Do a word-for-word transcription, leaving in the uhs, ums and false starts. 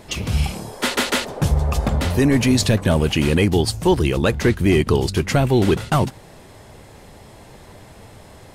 Phinergy's technology enables fully electric vehicles to travel without